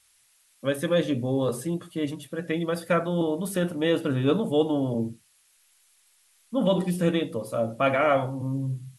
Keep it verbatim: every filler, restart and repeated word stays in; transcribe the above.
Vai ser mais de boa, assim, porque a gente pretende mais ficar no, no centro mesmo, por exemplo. Eu não vou no, não vou no Cristo Redentor, sabe? Pagar um.